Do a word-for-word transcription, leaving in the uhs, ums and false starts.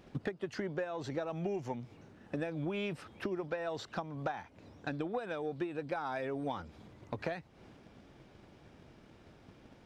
pick the three bales, you got to move them, and then weave two of the bales coming back. And the winner will be the guy who won, okay?